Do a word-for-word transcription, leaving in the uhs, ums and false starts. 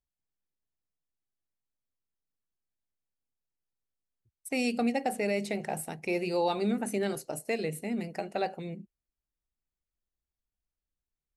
Sí, comida casera hecha en casa, que digo, a mí me fascinan los pasteles, ¿eh? Me encanta la comida.